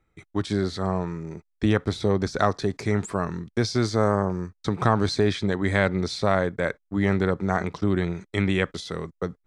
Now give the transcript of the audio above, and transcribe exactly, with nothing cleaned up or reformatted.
which is um the episode this outtake came from. This is um some conversation that we had on the side that we ended up not including in the episode, but